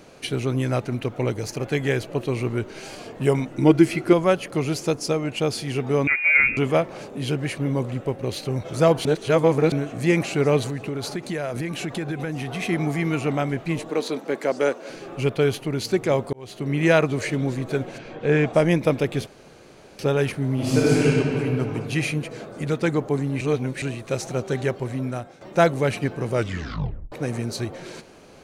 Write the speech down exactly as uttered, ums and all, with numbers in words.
Myślę, że nie na tym to polega. Strategia jest po to, żeby ją modyfikować, korzystać cały czas i żeby ona żywa i żebyśmy mogli po prostu zaobserwować większy rozwój turystyki, a większy kiedy będzie. Dzisiaj mówimy, że mamy pięć procent P K B, że to jest turystyka, około stu miliardów się mówi. Ten, yy, pamiętam takie staraliśmy w ministerstwie, że to powinno być dziesięć i do tego powinniśmy przyjść i ta strategia powinna tak właśnie prowadzić. Najwięcej